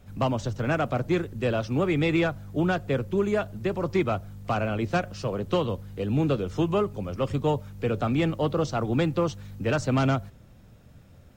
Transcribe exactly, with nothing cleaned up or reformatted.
Vamos a estrenar a partir de las nueve y media una tertulia deportiva para analizar sobre todo el mundo del fútbol, como es lógico, pero también otros argumentos de la semana.